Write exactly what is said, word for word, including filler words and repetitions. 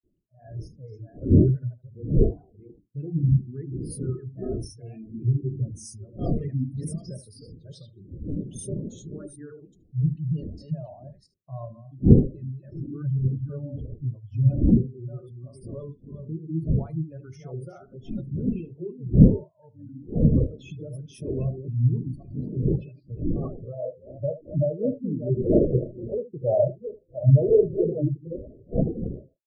as a value, but it would be great to serve as a in this episode. There's so much story here we can't tell. Um, in every version of the film, you know, John why he never shows up. But she's really important, but she doesn't show up in the movie. Right. But by listening to this, first of all, no one's going to